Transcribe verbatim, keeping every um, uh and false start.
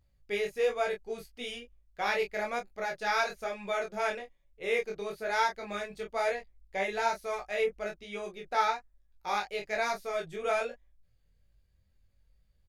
पेशेवर कुश्ती कार्यक्रमक प्रचार संवर्धन एक दोसराक मञ्चपर कयलासँ एहि प्रतियोगिता आ एकरा सँ जुड़ल